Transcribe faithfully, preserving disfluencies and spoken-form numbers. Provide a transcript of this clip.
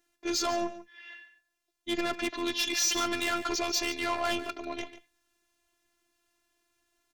the zone. You can have people literally slamming the ankles on saying, yo, I ain't got the money.